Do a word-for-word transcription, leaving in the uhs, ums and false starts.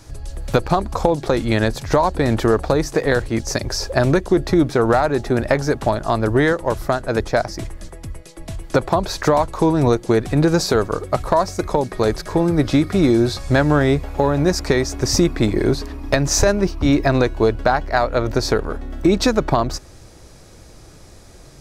The pump cold plate units drop in to replace the air heat sinks, and liquid tubes are routed to an exit point on the rear or front of the chassis. The pumps draw cooling liquid into the server across the cold plates, cooling the G P Us, memory, or in this case the C P Us, and send the heat and liquid back out of the server. Each of the pumps